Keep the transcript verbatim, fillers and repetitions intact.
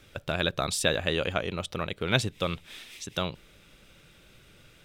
että heille tanssia ja he ei ole ihan innostunut, niin kyllä ne sitten on, sit on